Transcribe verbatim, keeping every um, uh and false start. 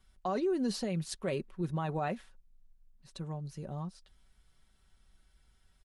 "Are you in the same scrape with my wife?" Mister Romsey asked.